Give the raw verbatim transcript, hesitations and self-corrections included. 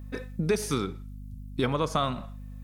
です。山田さん